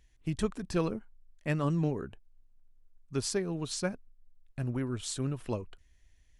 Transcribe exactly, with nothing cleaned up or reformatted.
He took the tiller and unmoored. The sail was set, and we were soon afloat.